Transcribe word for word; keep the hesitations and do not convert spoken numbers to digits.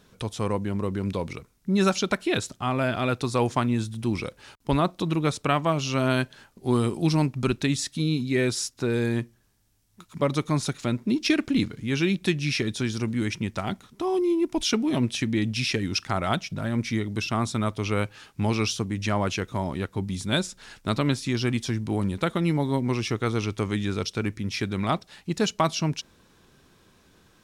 to, co robią, robią dobrze. Nie zawsze tak jest, ale, ale to zaufanie jest duże. Ponadto druga sprawa, że urząd brytyjski jest bardzo konsekwentny i cierpliwy. Jeżeli ty dzisiaj coś zrobiłeś nie tak, to oni nie potrzebują ciebie dzisiaj już karać, dają ci jakby szansę na to, że możesz sobie działać jako, jako biznes. Natomiast jeżeli coś było nie tak, oni mogą, może się okazać, że to wyjdzie za cztery, pięć, siedem lat i też patrzą, czy